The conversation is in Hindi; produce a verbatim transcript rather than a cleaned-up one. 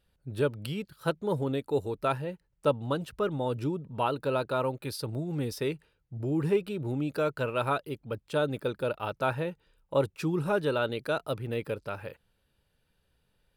जब गीत खत्म होने को होता है, तब मंच पर मौजूद बाल कलाकारों के समूह में से बूढ़े की भूमिका कर रहा एक बच्चा निकल कर आता है और चूल्हा जलाने का अभिनय करता है।